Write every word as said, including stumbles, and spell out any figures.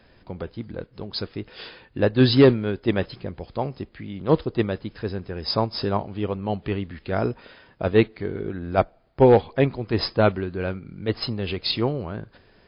compatible. Donc ça fait la deuxième thématique importante. Et puis une autre thématique très intéressante, c'est l'environnement péribuccal, avec euh, l'apport incontestable de la médecine d'injection, hein,